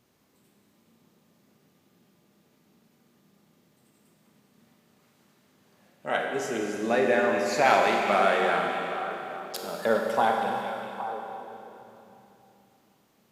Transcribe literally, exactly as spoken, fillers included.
All right, this is Lay Down Sally by uh, uh, Eric Clapton.